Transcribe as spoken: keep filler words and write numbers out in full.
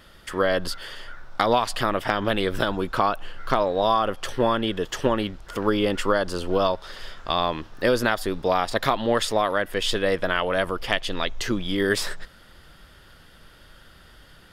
reds. I lost count of how many of them we caught. Caught a lot of twenty to twenty-three inch reds as well. Um, it was an absolute blast. I caught more slot redfish today than I would ever catch in like two years.